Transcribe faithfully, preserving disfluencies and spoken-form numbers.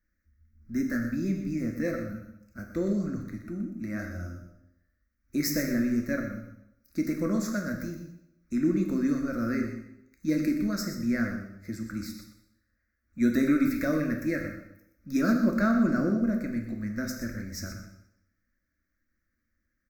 Dé también vida eterna a todos los que tú le has dado. Esta es la vida eterna, que te conozcan a ti, el único Dios verdadero, y al que tú has enviado, Jesucristo. Yo te he glorificado en la tierra, llevando a cabo la obra que me encomendaste realizar.